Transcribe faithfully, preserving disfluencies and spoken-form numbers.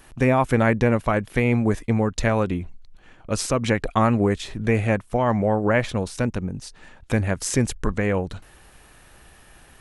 They often identified fame with immortality, a subject on which they had far more rational sentiments than have since prevailed.